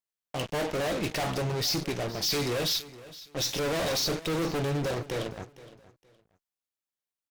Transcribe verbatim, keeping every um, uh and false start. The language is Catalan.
El poble i cap de municipi d'Almacelles es troba al sector de ponent del terme.